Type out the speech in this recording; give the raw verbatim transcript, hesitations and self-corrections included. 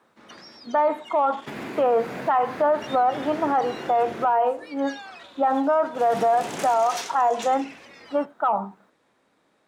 The Scottish titles were inherited by his younger brother, Sir Alban Viscount.